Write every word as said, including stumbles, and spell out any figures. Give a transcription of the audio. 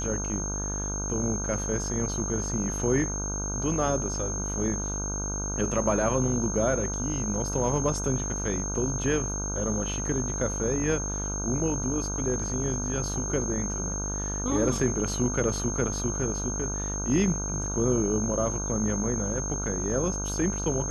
já que tomo café sem açúcar, assim. E foi do nada, sabe? Foi... Eu trabalhava num lugar aqui e nós tomávamos bastante café. E todo dia era uma xícara de café e ia uma ou duas colherzinhas de açúcar dentro, né? Uhum. E era sempre açúcar, açúcar, açúcar, açúcar. E quando eu morava com a minha mãe na época, e ela sempre tomou